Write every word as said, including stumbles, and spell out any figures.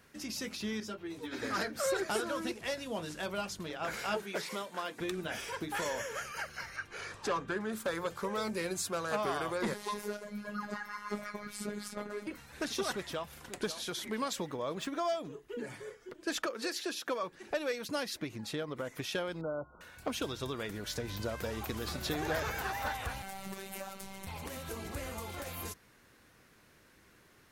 twenty-six years I've been doing this. I'm so and I don't think anyone has ever asked me, have, have you smelt my boona before? John, do me a favour, come round here and smell our oh. boona, will you? I'm so sorry. Let's just switch off. Just, just, we might as well go home. Should we go home? Yeah. Just go, just, just go home. Anyway, it was nice speaking to you on The Breakfast Show, and uh, I'm sure there's other radio stations out there you can listen to. Uh,